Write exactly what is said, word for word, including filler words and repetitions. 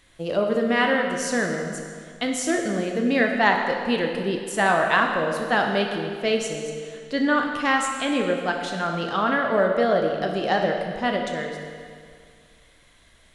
over the matter of the sermons, and certainly the mere fact that Peter could eat sour apples without making faces did not cast any reflection on the honor or ability of the other competitors.